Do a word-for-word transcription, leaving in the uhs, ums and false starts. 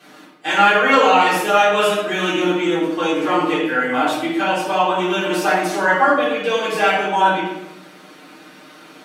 And I realized that I wasn't really going to be able to play the drum kit very much because, well, when you live in a second-story apartment, you don't exactly want to be